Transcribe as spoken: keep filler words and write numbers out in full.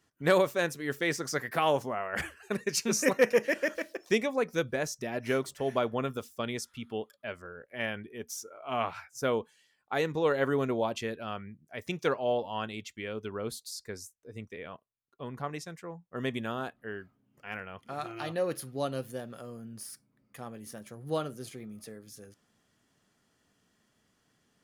no offense, but your face looks like a cauliflower. And it's just like, think of like the best dad jokes told by one of the funniest people ever. And it's, uh, so I implore everyone to watch it. Um, I think they're all on H B O, the roasts, because I think they own Comedy Central, or maybe not, or I don't know. Uh, I, don't know. I know it's one of them owns Comedy Central, one of the streaming services.